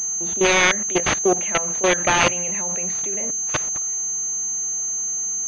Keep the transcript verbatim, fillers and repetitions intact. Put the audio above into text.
here, be a school counselor guiding and helping students.